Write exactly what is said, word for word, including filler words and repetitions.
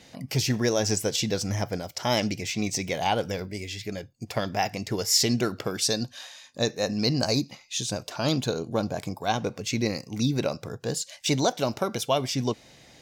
because she realizes that she doesn't have enough time because she needs to get out of there because she's going to turn back into a cinder person at, at midnight. She doesn't have time to run back and grab it, but she didn't leave it on purpose. If she'd left it on purpose, why would she look